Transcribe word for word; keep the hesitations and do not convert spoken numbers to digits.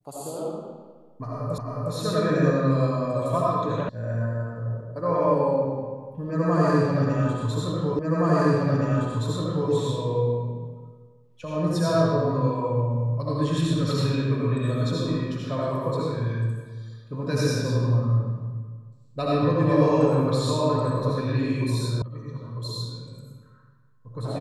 Passione? Ma la passione viene dal, dal fatto che, eh, però non mi ero mai aiutato di giusto, sempre, non mi ero mai aiutato di giusto, sempre il corso, diciamo, ho iniziato quando, quando ho deciso di trasferire quello lì da Mesotti, cercavo qualcosa che, che potesse, insomma, darmi un po' di valore alle persone, qualcosa che lì fosse, fosse qualcosa di